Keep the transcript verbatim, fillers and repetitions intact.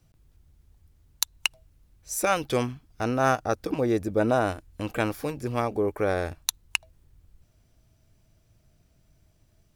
Santom ana atomo yɛ dzibana nkranfo ndzi ho agor koraa.